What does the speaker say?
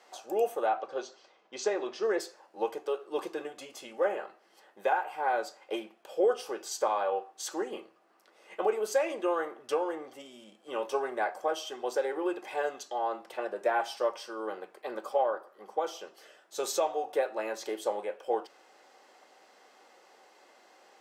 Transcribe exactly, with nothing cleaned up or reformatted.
rule for that, because you say luxurious, look at the look at the new D T Ram. That has a portrait-style screen. And what he was saying during during the you know during that question was that it really depends on kind of the dash structure and the and the car in question. So some will get landscape, some will get portrait.